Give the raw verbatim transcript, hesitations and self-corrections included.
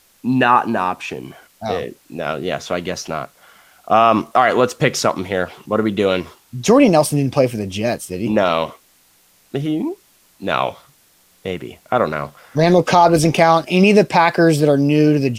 not an option. Oh. It, no, yeah, so I guess not. Um, all right, let's pick something here. What are we doing? Jordy Nelson didn't play for the Jets, did he? No. He? No. Maybe. I don't know. Randall Cobb doesn't count. Any of the Packers that are new to the